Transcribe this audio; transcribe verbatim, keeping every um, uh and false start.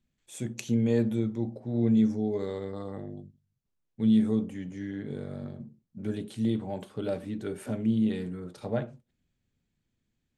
ce qui m'aide beaucoup au niveau, euh, au niveau du, du, euh, de l'équilibre entre la vie de famille et le travail.